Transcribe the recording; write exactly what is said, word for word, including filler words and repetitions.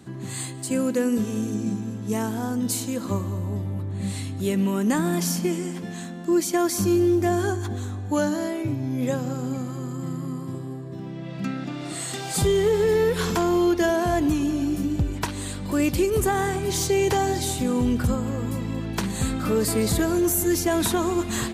就等一样气候淹没那些不小心的温柔。之后的你会停在谁的胸口，和谁生死相守，